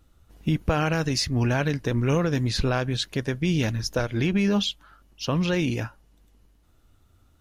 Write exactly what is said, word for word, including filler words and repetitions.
Y para disimular el temblor de mis labios que debían estar lívidos, sonreía.